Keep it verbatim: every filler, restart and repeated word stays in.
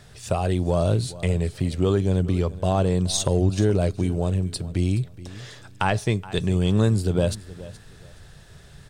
thought he was, and if he's really going to be a bought-in soldier like we want him to be, I think that New England's the best.